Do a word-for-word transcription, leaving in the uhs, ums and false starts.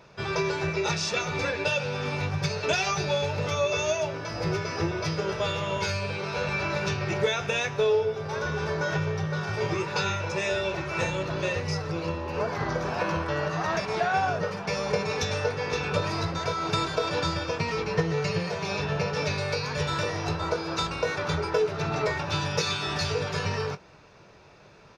I shall remember, no won't grow. Come on, he grabbed that gold. We hightailed it down to Mexico.